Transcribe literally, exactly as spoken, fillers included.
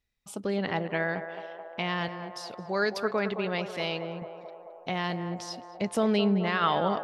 possibly an editor, and words were going to be my thing. And it's only now